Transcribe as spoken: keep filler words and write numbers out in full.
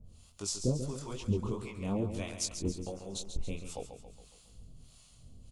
The stealth with which Mukoki now advanced was almost painful.